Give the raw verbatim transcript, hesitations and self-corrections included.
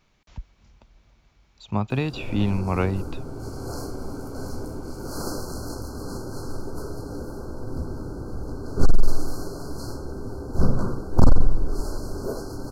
смотреть фильм рейд.